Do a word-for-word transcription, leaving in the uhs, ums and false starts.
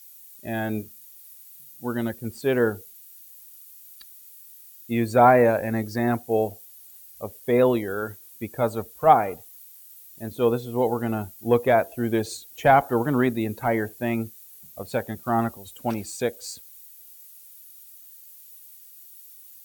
And we're going to consider Uzziah an example of failure because of pride. And so this is what we're going to look at through this chapter. We're going to read the entire thing of Second Chronicles twenty-six.